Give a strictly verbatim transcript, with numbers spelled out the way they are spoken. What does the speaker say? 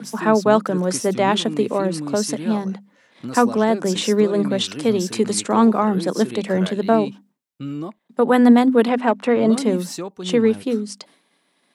How welcome was the dash of the oars close at hand. How gladly she relinquished Kitty to the strong arms that lifted her into the boat. But when the men would have helped her in too, she refused.